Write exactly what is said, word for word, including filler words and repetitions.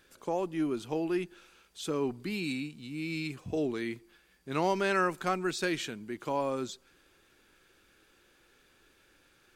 called you as holy, so be ye holy in all manner of conversation, because